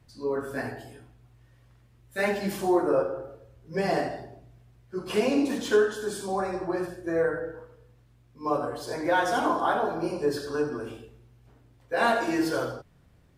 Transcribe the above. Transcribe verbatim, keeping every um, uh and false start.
Lord, thank you. Thank you for the men who came to church this morning with their mothers. And guys, I don't, I don't mean this glibly. That is a